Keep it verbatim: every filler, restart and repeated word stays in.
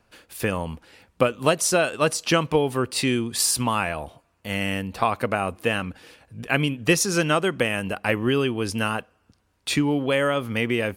film. But let's uh, let's jump over to Smile and talk about them. I mean, this is another band that I really was not too aware of. Maybe I've